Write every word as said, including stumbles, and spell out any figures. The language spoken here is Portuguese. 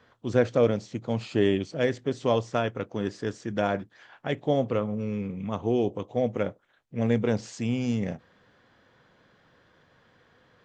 os restaurantes ficam cheios, aí esse pessoal sai para conhecer a cidade, aí compra um- uma roupa, compra uma lembrancinha.